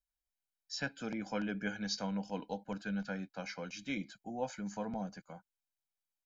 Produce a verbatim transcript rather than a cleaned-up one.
Settur ieħor li bih nistgħu noħolqu opportunitajiet ta' xogħol ġdid huwa fl-informatika.